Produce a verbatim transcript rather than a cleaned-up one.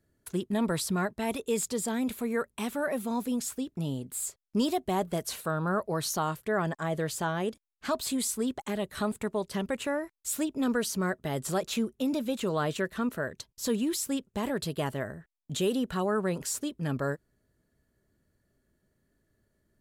Sleep Number Smart Bed is designed for your ever-evolving sleep needs. Need a bed that's firmer or softer on either side? Helps you sleep at a comfortable temperature? Sleep Number Smart Beds let you individualize your comfort, so you sleep better together. J D Power ranks Sleep Number